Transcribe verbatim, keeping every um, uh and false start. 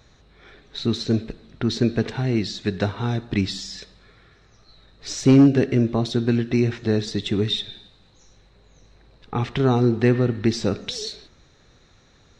So to sympathize with the high priests, seen the impossibility of their situation. After all, they were bishops.